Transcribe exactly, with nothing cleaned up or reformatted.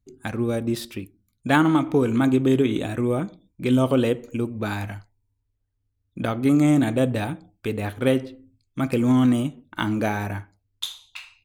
Arua District. Dano mapol ma gibedo i Arua giloko leb luk bara. Dok gingen adada pi dek rec ma kilwongo ni angara.